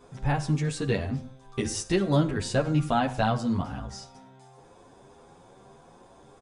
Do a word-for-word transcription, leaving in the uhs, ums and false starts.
The passenger sedan is still under seventy-five thousand miles.